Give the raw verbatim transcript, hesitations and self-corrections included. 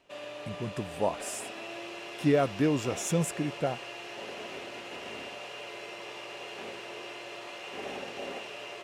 enquanto vós, que é a deusa sânscrita,